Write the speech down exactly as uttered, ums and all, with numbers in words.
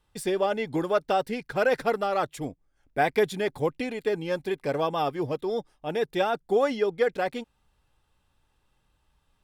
સેવાની ગુણવત્તાથી ખરેખર નારાજ છું. પેકેજને ખોટી રીતે નિયંત્રિત કરવામાં આવ્યું હતું અને ત્યાં કોઈ યોગ્ય ટ્રેકિંગ